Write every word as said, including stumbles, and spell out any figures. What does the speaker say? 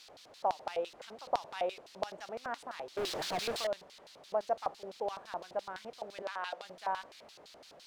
ต่อไปครั้งต่อไปบอลจะไม่มาสายอีกนะคะพี่เฟิร์นบอลจะปรับปรุงตัวค่ะบอลจะมาให้ตรงเวลาบอลจะ